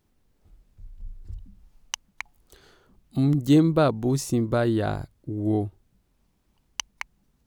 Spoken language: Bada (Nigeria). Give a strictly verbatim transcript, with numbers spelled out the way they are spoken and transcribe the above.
Mjemba busimba ya uwo.